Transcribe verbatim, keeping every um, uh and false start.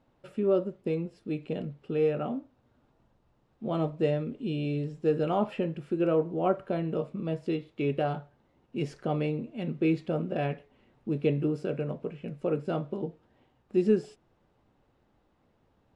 A few other things we can play around. One of them is there's an option to figure out what kind of message data is coming, and based on that we can do certain operation. For example, this is